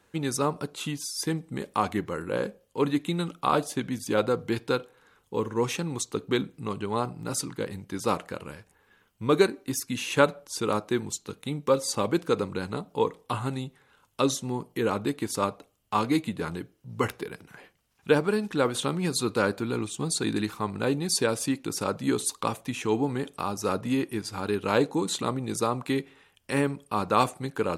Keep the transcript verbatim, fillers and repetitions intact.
نظام اچھی سمت میں آگے بڑھ رہا ہے اور یقیناً آج سے بھی زیادہ بہتر اور روشن مستقبل نوجوان نسل کا انتظار کر رہا ہے، مگر اس کی شرط صراط مستقیم پر ثابت قدم رہنا اور آہنی عزم و ارادے کے ساتھ آگے کی جانب بڑھتے رہنا ہے۔ رہبر انقلاب اسلامی حضرت آیت اللہ العظمہ سید علی خامنہئی نے سیاسی، اقتصادی اور ثقافتی شعبوں میں آزادی اظہار رائے کو اسلامی نظام کے اہم اہداف میں قرار